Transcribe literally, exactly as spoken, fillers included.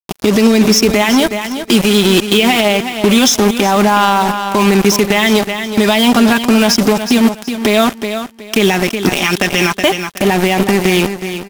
Yo tengo veintisiete años y, y, y es curioso que ahora con veintisiete años me vaya a encontrar con una situación peor que la de, de antes de nacer, que la de antes de,